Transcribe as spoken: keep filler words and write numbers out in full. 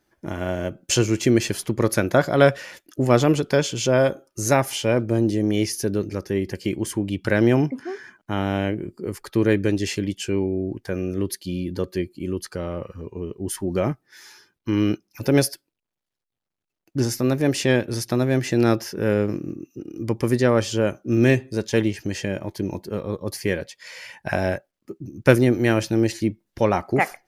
przerzucimy się w stu procentach, ale uważam, że też, że zawsze będzie miejsce do, dla tej takiej usługi premium, mhm. w której będzie się liczył ten ludzki dotyk i ludzka usługa. Natomiast zastanawiam się, zastanawiam się nad, bo powiedziałaś, że my zaczęliśmy się o tym otwierać. Pewnie miałaś na myśli Polaków. Tak.